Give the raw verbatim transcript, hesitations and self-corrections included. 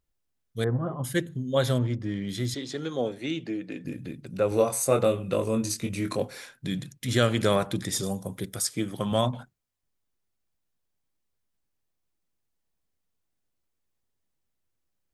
Ouais, moi, en fait, moi, j'ai envie de, j'ai, j'ai j'ai même envie de, de, de, de- d'avoir ça dans, dans un disque dur, com- de, de- j'ai envie d'avoir toutes les saisons complètes parce que vraiment,